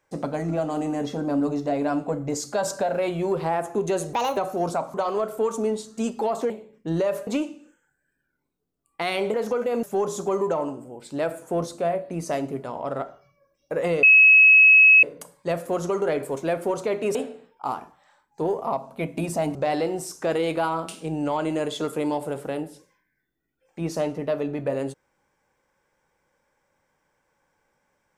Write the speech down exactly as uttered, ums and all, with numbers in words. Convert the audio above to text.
पकड़ लिया non inertial में हम लोग इस डायग्राम को डिस्कस कर रहे हैं। You have to just balance the force up downward force means T cos left ji and is equal to force equal to downward force. Left force क्या है टी sin थीटा और left force equal to right force. Left force क्या है T R. तो आपके T sin balance करेगा in non inertial frame of reference. T sin theta will be balance